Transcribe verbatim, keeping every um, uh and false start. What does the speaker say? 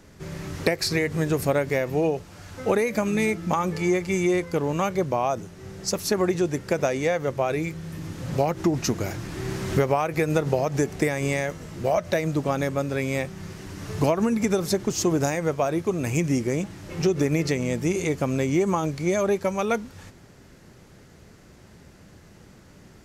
Tax rate में जो फ़र्क है वो, और एक हमने एक मांग की है कि ये कोरोना के बाद सबसे बड़ी जो दिक्कत आई है, व्यापारी बहुत टूट चुका है, व्यापार के अंदर बहुत दिक्कतें आई हैं, बहुत टाइम दुकानें बंद रही हैं, गवर्नमेंट की तरफ से कुछ सुविधाएं व्यापारी को नहीं दी गई जो देनी चाहिए थी। एक हमने ये मांग की है और एक हम अलग